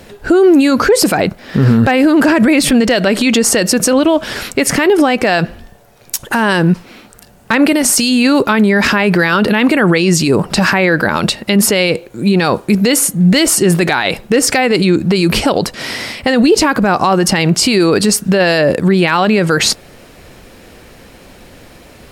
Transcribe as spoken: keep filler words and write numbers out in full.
whom you crucified, mm-hmm. by whom God raised from the dead, like you just said. So it's a little, it's kind of like a, um, I'm going to see you on your high ground and I'm going to raise you to higher ground and say, you know, this, this is the guy, this guy that you, that you killed. And then we talk about all the time too, just the reality of verse